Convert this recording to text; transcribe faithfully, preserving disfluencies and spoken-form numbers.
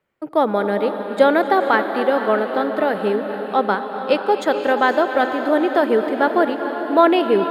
ଙ୍କ ମନରେ ଜନତା ପାର୍ଟିର ଗଣତନ୍ତ୍ର ହେଉ ଅବା ଏକଛତ୍ରବାଦ ପ୍ରତିଧ୍ୱନିତ ହେଉଥିବା ପରି ମନେ ହେଉ